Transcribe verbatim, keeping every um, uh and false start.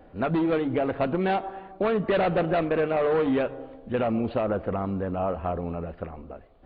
नबी वाली गल खत्म है। उन तेरा दर्जा मेरे नाल वही है जिहड़ा मूसा अलैहिस्सलाम दे नाल हारून अलैहिस्सलाम दा।